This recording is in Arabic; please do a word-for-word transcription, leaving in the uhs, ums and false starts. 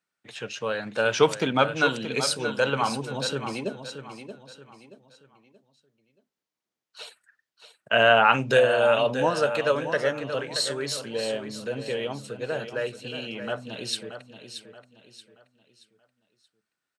picture شوية، أنت شُفت المبنى الأسود ده اللي معمول في مصر الجديدة؟ آآ عند ألماظة كده وأنت جاي من طريق السويس لميدان تريومف كده هتلاقي في مبنى أسود.